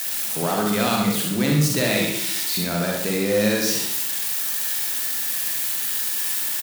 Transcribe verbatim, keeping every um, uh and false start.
For Robert Young, it's Wednesday. So you know how that day is.